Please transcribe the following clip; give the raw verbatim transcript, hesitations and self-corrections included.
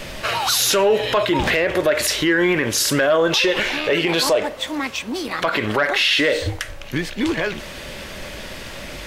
so fucking pimp with like his hearing and smell and shit that he can just like too much meat fucking wreck shit. This new help.